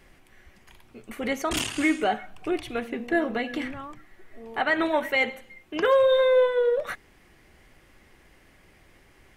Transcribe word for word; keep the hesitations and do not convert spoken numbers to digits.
Faut descendre plus bas. Oh, tu m'as fait peur, Baïka. Ah bah non, en fait. Non!